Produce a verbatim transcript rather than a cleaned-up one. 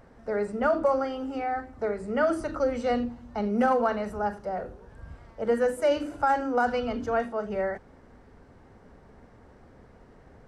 There is no bullying here, there is no seclusion, and no one is left out. It is a safe, fun, loving, and joyful here.